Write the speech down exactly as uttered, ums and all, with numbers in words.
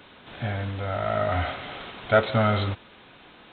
and uh, that's known as